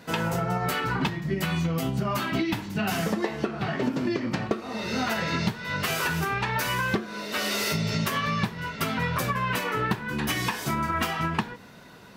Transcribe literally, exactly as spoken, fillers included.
It's so tough each time we try to feel alright.